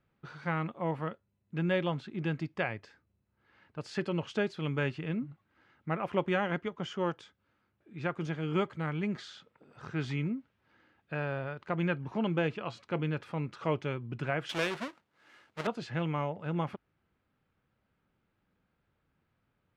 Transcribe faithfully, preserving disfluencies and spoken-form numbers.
gegaan over de Nederlandse identiteit. Dat zit er nog steeds wel een beetje in. Maar de afgelopen jaren heb je ook een soort, je zou kunnen zeggen, ruk naar links gezien. Uh, het kabinet begon een beetje als het kabinet van het grote bedrijfsleven. Maar dat is helemaal, helemaal